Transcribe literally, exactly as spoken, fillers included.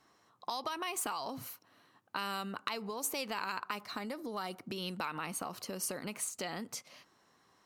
all by myself. Um, I will say that I kind of like being by myself to a certain extent.